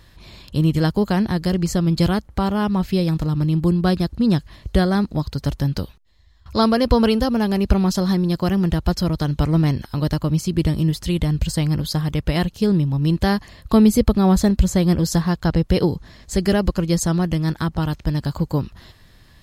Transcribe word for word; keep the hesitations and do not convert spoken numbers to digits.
Ini dilakukan agar bisa menjerat para mafia yang telah menimbun banyak minyak dalam waktu tertentu. Lambannya pemerintah menangani permasalahan minyak goreng mendapat sorotan parlemen. Anggota Komisi Bidang Industri dan Persaingan Usaha D P R Kilmi meminta Komisi Pengawasan Persaingan Usaha K P P U segera bekerja sama dengan aparat penegak hukum.